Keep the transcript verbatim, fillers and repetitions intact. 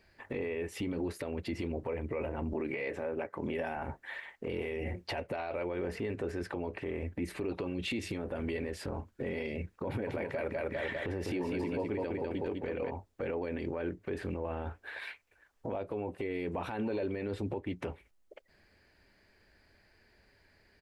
Eh, sí me gusta muchísimo, por ejemplo, las hamburguesas, la comida eh, chatarra o algo así, entonces como que disfruto muchísimo también eso, eh, comer la carne. Entonces sí, uno es hipócrita un poquito, pero, pero bueno, igual pues uno va, va como que bajándole al menos un poquito.